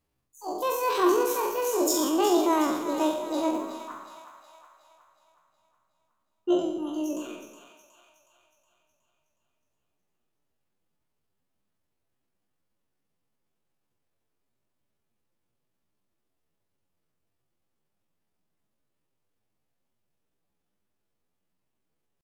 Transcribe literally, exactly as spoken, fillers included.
就是好像是就是以前的一个一个一个东西吧。对对对，就是他。